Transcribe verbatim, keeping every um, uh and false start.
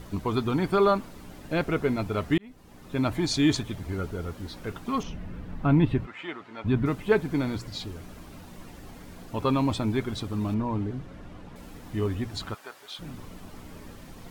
Πως δεν τον ήθελαν, έπρεπε να ντραπεί και να αφήσει ήσυχη τη θυγατέρα της, εκτός αν είχε του χείρου την αδιαντροπιά και την αναισθησία. Όταν όμως αντίκρισε τον Μανώλη, η οργή της κατέπεσε.